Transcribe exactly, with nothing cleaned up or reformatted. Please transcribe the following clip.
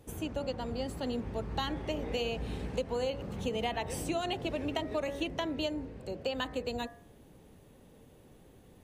que también son importantes de, de poder generar acciones que permitan corregir también temas que tengan